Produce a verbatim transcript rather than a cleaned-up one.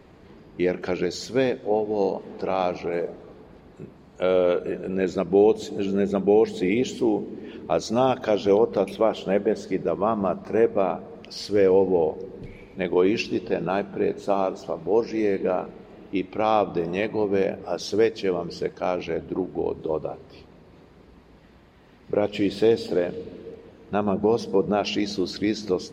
Jer, kaže, sve ovo traže neznabošci Isu, a zna, kaže, Otac vaš nebeski da vama treba sve ovo, nego ištite najprije carstva Božijega i pravde njegove, a sve će vam se, kaže, drugo dodati. Braćo i sestre, nama Gospod naš Isus Hristos